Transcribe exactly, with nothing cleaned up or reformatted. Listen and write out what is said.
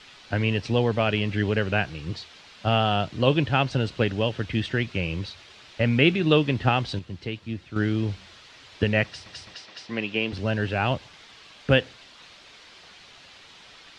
I mean, it's lower body injury, whatever that means. Uh, Logan Thompson has played well for two straight games, and maybe Logan Thompson can take you through the next many games Leonard's out. But